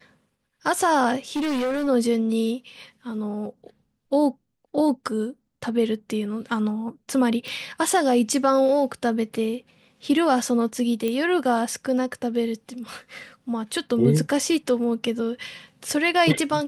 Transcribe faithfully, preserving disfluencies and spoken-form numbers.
朝、昼、夜の順に、あの、多多く食べるっていうの、あの、つまり、朝が一番多く食べて、昼はその次で、夜が少なく食べるって、まあ、まあちょっと難え、しいと思うけど、それが一番